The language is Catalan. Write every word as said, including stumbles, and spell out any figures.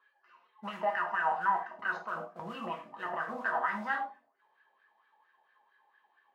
Mentre que Zaornov respon humilment la pregunta de l'àngel,